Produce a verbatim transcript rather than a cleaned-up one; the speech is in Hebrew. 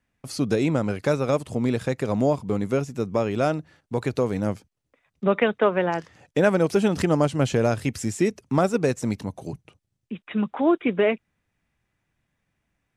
סודאי מהמרכז הרב-תחומי לחקר המוח באוניברסיטת בר אילן. בוקר טוב, עינב. בוקר טוב, אלעד. עינב, אני רוצה שנתחיל ממש מהשאלה הכי בסיסית. מה זה בעצם התמכרות? התמכרות היא בעצם